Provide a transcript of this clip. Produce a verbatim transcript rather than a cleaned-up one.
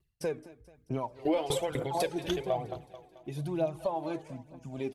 Genre, ouais, en soi, le concept est très marrant. Et surtout, la fin, en vrai, tu, tu voulais